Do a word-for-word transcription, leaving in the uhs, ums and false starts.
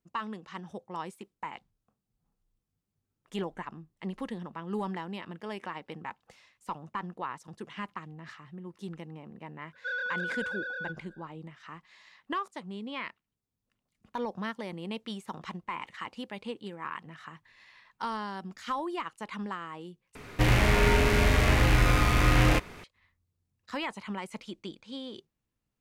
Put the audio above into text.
ปัง หนึ่งพันหกร้อยสิบแปด กิโลกรัมอันนี้พูดถึงขนมปังรวมแล้วเนี่ยมันก็เลยกลายเป็นแบบสองตันกว่า สองจุดห้า ตันนะคะไม่รู้กินกันไงเหมือนกันนะอันนี้คือถูกบันทึกไว้นะคะนอกจากนี้เนี่ยตลกมากเลยอันนี้ในปีสองพันแปดค่ะที่ประเทศอิหร่านนะคะ เอ่อ เขาอยากจะทำลายเขาอยากจะทำลายสถิติที่